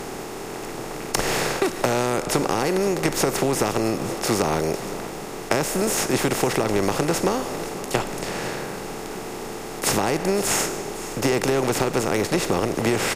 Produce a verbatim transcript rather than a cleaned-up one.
Äh, zum einen gibt es da zwei Sachen zu sagen. Erstens, ich würde vorschlagen, wir machen das mal. Ja. Zweitens, die Erklärung, weshalb wir es eigentlich nicht machen. Wir